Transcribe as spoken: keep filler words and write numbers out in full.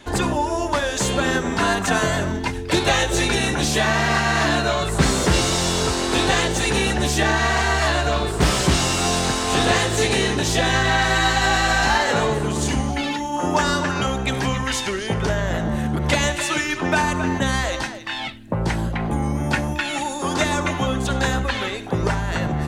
To always spend my time to dancing in the shadows, to dancing in the shadows, to dancing in the shadows. Ooh, I'm looking for a straight line, but can't sleep at night. Ooh, there are words I never make rhyme.